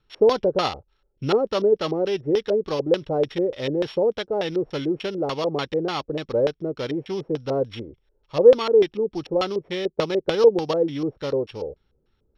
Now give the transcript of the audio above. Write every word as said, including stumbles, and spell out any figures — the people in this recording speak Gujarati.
સો ટકા ના તમે તમારે જે કંઈ પ્રોબ્લેમ થાય છે એને સો ટકા એનું સોલ્યુશન લાવવા માટેના આપણે પ્રયત્ન કરીશું સિદ્ધાર્થજી. હવે મારે એટલું પૂછવાનું છે તમે કયો મોબાઈલ યુઝ કરો છો?